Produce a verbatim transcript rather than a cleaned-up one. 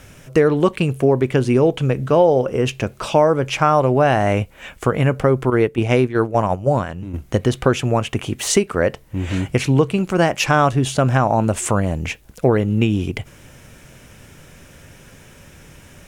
they're looking for, because the ultimate goal is to carve a child away for inappropriate behavior one-on-one mm. that this person wants to keep secret. Mm-hmm. It's looking for that child who's somehow on the fringe or in need.